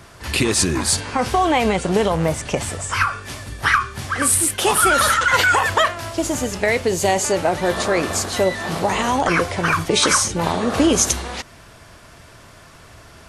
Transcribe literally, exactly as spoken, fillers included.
Kisses. Her full name is Little Miss Kisses. This is Kisses. Kisses is very possessive of her treats. She'll growl and become a vicious, snarling beast.